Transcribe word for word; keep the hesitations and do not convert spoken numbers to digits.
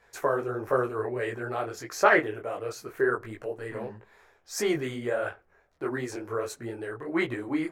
it's farther and farther away. They're not as excited about us, the fair people. They don't mm. see the uh, the reason for us being there, but we do. We